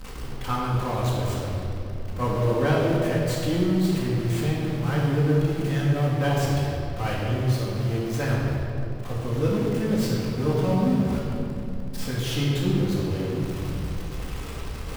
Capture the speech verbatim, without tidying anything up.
common cause with them, but will rather excuse and defend my liberty and audacity by means of the example of the little innocent Wilhelmina, since she too is a lady.